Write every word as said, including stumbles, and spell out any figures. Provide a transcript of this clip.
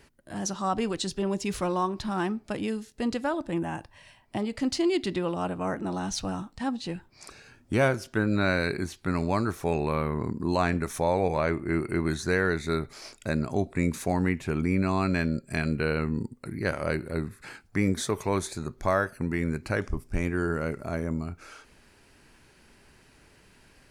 as a hobby, which has been with you for a long time, but you've been developing that. And you continued to do a lot of art in the last while, haven't you? Yeah, it's been uh, it's been a wonderful uh, line to follow. I it, it was there as a an opening for me to lean on, and and um, yeah, I, I've being so close to the park and being the type of painter I, I am. A,